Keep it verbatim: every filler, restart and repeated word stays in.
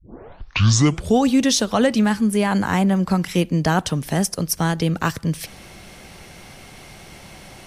Diese pro-jüdische Rolle, die machen sie an einem konkreten Datum fest, und zwar dem achten